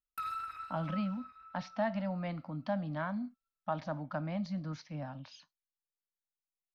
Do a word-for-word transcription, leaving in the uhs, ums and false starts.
El riu està greument contaminant pels abocaments industrials.